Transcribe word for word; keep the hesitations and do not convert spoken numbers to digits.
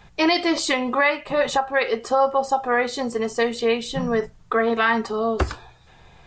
In addition, Grey Coach operated tour bus operations in association with Grey Line Tours.